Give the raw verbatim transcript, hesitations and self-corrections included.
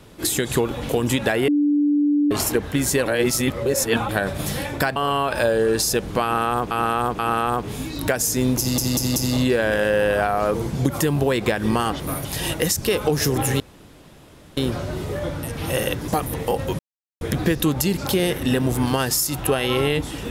Qui ont conduit d'ailleurs plusieurs récits. Quand euh, c'est pas un Kassindi, euh, Boutembo également. Est-ce qu'aujourd'hui, euh, peut-on dire que les mouvements citoyens